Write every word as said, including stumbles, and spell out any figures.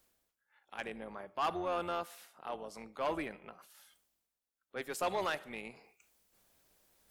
I didn't know my Bible well enough. I wasn't godly enough. But if you're someone like me,